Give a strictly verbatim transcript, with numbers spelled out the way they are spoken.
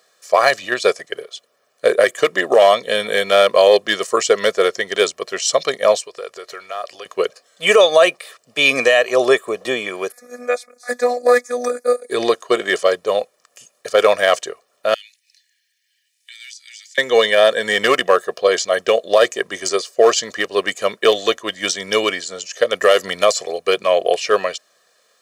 Five years, I think it is. I, I could be wrong, and, and uh, I'll be the first to admit that I think it is, but there's something else with that, that they're not liquid. You don't like being that illiquid, do you, with investments? I don't like illi illiquidity if I don't, if I don't have to. Um, there's, there's a thing going on in the annuity marketplace, and I don't like it because it's forcing people to become illiquid using annuities, and it's kind of driving me nuts a little bit, and I'll, I'll share my